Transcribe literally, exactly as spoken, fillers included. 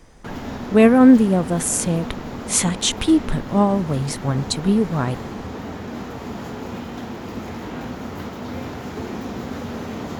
Whereon the other said, "Such people always want to be right."